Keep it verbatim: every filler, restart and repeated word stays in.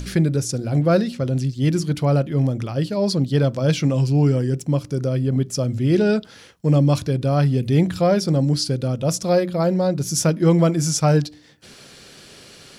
Ich finde das dann langweilig, weil dann sieht jedes Ritual halt irgendwann gleich aus und jeder weiß schon auch so, ja, jetzt macht er da hier mit seinem Wedel und dann macht er da hier den Kreis und dann muss der da das Dreieck reinmalen. Das ist halt, irgendwann ist es halt